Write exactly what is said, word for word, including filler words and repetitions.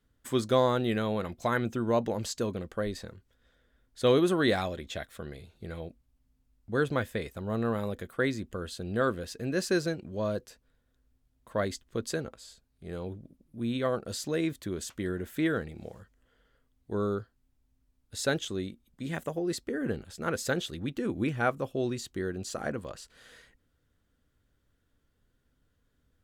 was gone, you know, and I'm climbing through rubble, I'm still going to praise him. So it was a reality check for me, you know. Where's my faith? I'm running around like a crazy person, nervous, and this isn't what Christ puts in us. You know, we aren't a slave to a spirit of fear anymore. We're essentially, we have the Holy Spirit in us. Not essentially, we do. We have the Holy Spirit inside of us.